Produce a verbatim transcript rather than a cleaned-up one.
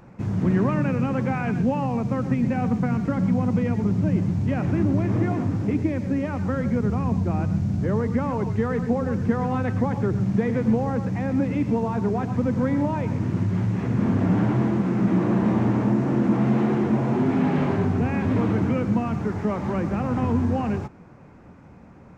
When you're running at another guy's wall in a thirteen thousand pound truck, you want to be able to see. Yeah, see the windshield? He can't see out very good at all, Scott. Here we go. It's Gary Porter's Carolina Crusher. David Morris and the equalizer. Watch for the green light. That was a good monster truck race. I don't know who won it.